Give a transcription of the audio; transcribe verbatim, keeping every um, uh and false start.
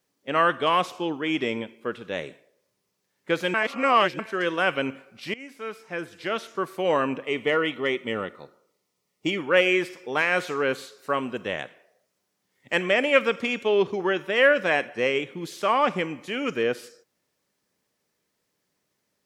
in our gospel reading for today. Because in chapter eleven, Jesus has just performed a very great miracle. He raised Lazarus from the dead. And many of the people who were there that day who saw him do this